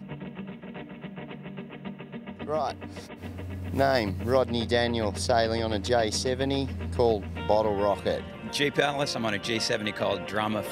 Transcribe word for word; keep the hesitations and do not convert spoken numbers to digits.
Right, name Rodney Daniel, sailing on a J seventy called Bottle Rocket. G Palace, I'm on a G seventy called Drama